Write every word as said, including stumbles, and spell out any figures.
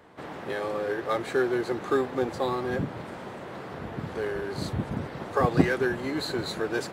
You know, I'm sure there's improvements on it. There's probably other uses for this